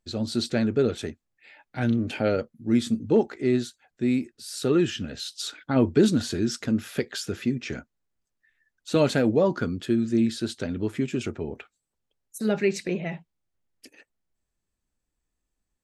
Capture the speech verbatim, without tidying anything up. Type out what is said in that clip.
on sustainability. And her recent book is The Solutionists, How Businesses Can Fix the Future. Solitaire, welcome to the Sustainable Futures Report. It's lovely to be here.